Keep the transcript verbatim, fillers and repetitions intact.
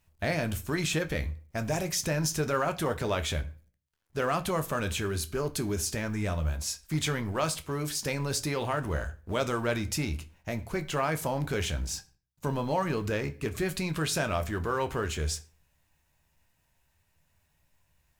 and free shipping, and that extends to their outdoor collection. Their outdoor furniture is built to withstand the elements, featuring rust-proof stainless steel hardware, weather-ready teak, and quick-dry foam cushions. For Memorial Day, get fifteen percent off your Burrow purchase